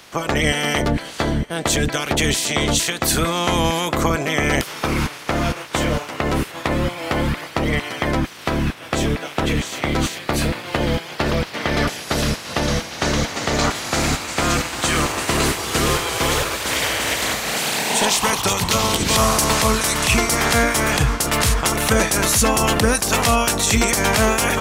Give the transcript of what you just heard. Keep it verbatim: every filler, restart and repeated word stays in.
کنی، چه درکشی چه تو کنی، چشم تو دنبال کیه، حرف حساب تا چیه،